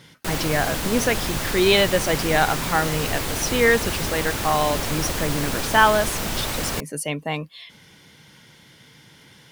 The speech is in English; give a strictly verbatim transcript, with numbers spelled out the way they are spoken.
idea of music. He created this idea of harmony of the spheres, which was later called musica universalis, which just means the same thing.